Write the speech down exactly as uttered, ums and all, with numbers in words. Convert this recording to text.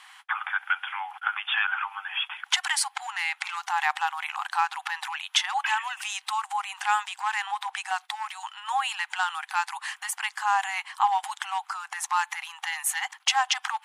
Cred pentru liceele românești. Ce presupune pilotarea planurilor cadru pentru liceu? De anul viitor vor intra în vigoare în mod obligatoriu noile planuri cadru despre care au avut loc dezbateri intense, ceea ce propune